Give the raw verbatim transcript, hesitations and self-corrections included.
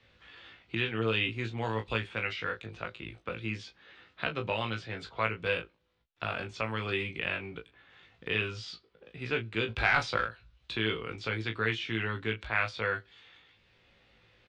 He didn't really, he's more of a play finisher at Kentucky, but he's had the ball in his hands quite a bit uh, in summer league, and is he's a good passer too. And so he's a great shooter, good passer.